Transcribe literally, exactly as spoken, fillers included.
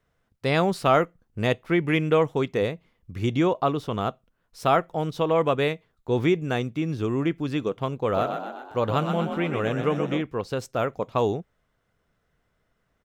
তেওঁ ছাৰ্ক নেতৃবৃন্দৰ সৈতে ভিডিঅ’ আলোচনাত ছাৰ্ক অঞ্চলৰ বাবে ক'ভিড নাইনটিন জৰুৰী পুঁজি গঠন কৰাত প্ৰধানমন্ত্ৰী নৰেন্দ্ৰ মোদীৰ প্ৰচেষ্টাৰ কথাও